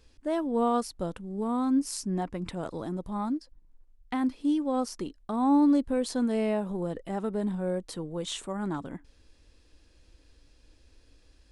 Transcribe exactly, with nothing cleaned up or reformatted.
There was but one snapping turtle in the pond, and he was the only person there who had ever been heard to wish for another.